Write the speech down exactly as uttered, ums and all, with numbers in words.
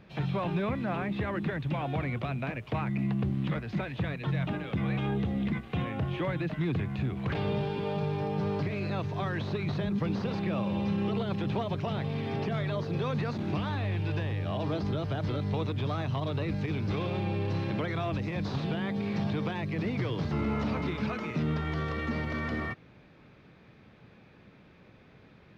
It's twelve noon. Uh, I shall return tomorrow morning about nine o'clock. Enjoy the sunshine this afternoon, please. Enjoy this music, too. K F R C San Francisco. A little after twelve o'clock. Terry Nelson doing just fine today. All rested up after that fourth of July holiday, feeling good. And bringing on the hits back to back at Eagles. Huggy, huggy.